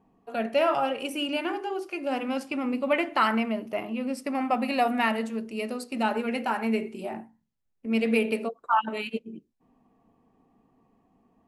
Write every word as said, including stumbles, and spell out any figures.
करते हैं, और इसीलिए ना मतलब उसके घर में उसकी मम्मी को बड़े ताने मिलते हैं, क्योंकि उसके मम्मी पापा की लव मैरिज होती है, तो उसकी दादी बड़े ताने देती है कि मेरे बेटे को खा गई।